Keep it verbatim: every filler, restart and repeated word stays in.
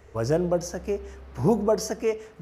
वजन बढ़ सके, भूख बढ़ सके,